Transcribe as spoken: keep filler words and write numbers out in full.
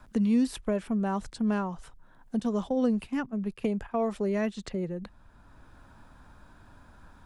The news spread from mouth to mouth, until the whole encampment became powerfully agitated.